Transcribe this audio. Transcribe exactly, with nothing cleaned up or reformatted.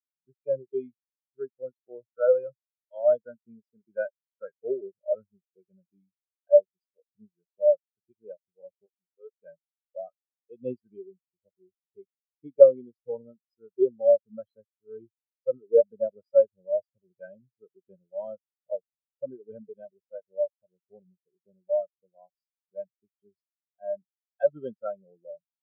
this game will be three points for Australia. I don't think it's going to be that straightforward. I don't think we're going to be able to spot any of the sides, particularly after what I thought in the first game. But it needs to be a win for the Cockerels to keep, keep going in this tournament, to be alive for match day three, something that we haven't been able to say for the last couple of games that we've been alive. Oh, something that we haven't been able to say for the last couple of tournaments that we've been alive for the last round of fixtures. And as we've been saying all along,